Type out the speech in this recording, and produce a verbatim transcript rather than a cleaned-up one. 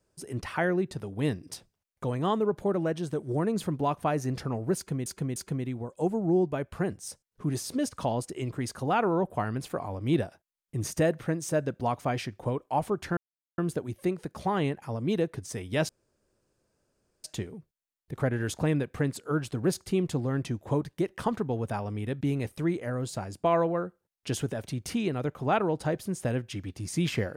entirely to the wind. Going on, the report alleges that warnings from BlockFi's internal risk committees committee were overruled by Prince, who dismissed calls to increase collateral requirements for Alameda. Instead, Prince said that BlockFi should, quote, offer terms that we think the client, Alameda, could say yes to. The creditors claim that Prince urged the risk team to learn to, quote, get comfortable with Alameda being a three arrow-sized borrower, just with F T T and other collateral types instead of G B T C shares.